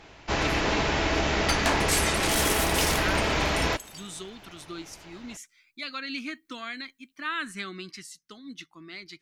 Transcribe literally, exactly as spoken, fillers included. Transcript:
dos outros dois filmes, e agora ele retorna e traz realmente esse tom de comédia